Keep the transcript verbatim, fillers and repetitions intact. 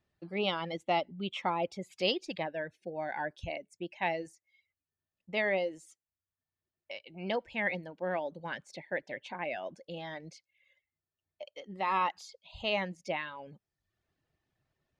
agree on is that we try to stay together for our kids, because there is no parent in the world wants to hurt their child. And that hands down